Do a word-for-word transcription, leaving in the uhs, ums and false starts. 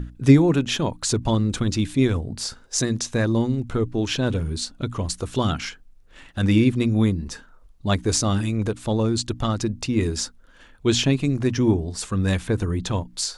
The ordered shocks upon twenty fields sent their long purple shadows across the flush, and the evening wind, like the sighing that follows departed tears, was shaking the jewels from their feathery tops.